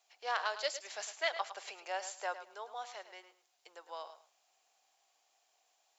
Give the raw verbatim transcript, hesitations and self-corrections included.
Yeah, I'll just with a snap of the fingers, there'll be no more famine in the world.